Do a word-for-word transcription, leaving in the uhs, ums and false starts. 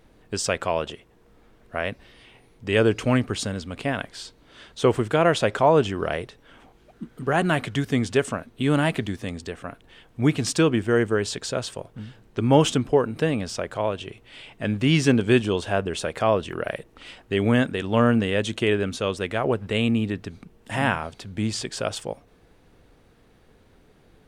is psychology, right? The other twenty percent is mechanics. So if we've got our psychology right, Brad and I could do things different. You and I could do things different. We can still be very, very successful. Mm-hmm. The most important thing is psychology. And these individuals had their psychology right. They went, they learned, they educated themselves, they got what they needed to have to be successful.